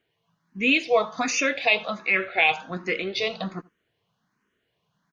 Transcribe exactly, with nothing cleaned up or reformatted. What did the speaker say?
These were pusher type of aircraft with the engine and propeller.